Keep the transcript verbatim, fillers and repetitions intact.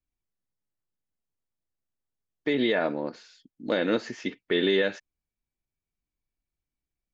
Peleamos. Bueno, no sé si es peleas.